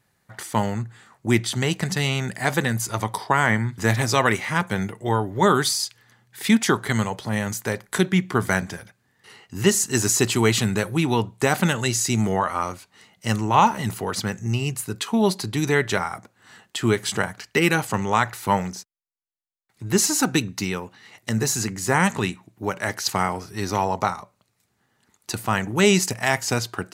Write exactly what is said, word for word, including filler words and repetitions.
phone, which may contain evidence of a crime that has already happened, or worse, future criminal plans that could be prevented. This is a situation that we will definitely see more of, and law enforcement needs the tools to do their job, to extract data from locked phones. This is a big deal, and this is exactly what X-Files is all about. To find ways to access protected